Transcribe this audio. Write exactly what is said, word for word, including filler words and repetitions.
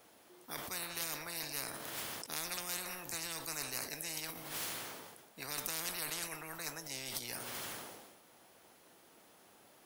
അപ്പനില്ല, അമ്മയില്ല, ആങ്ങളമാരും തിരിച്ചു നോക്കുന്നില്ല. എന്ത് ചെയ്യും? ഈ ഭർത്താവിൻ്റെ അടിയും കൊണ്ടുകൊണ്ട് എന്നും ജീവിക്കുക.